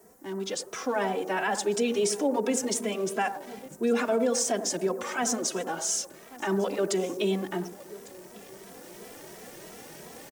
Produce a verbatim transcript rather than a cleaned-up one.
And we just pray that as we do these formal business things, that we will have a real sense of your presence with us and what you're doing in and